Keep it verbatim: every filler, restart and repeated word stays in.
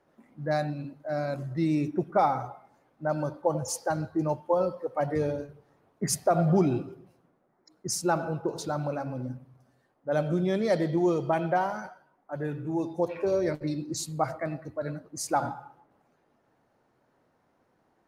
dan uh, ditukar nama Konstantinopel kepada Istanbul, Islam untuk selama-lamanya. Dalam dunia ni ada dua bandar, ada dua kota yang diisbahkan kepada Islam.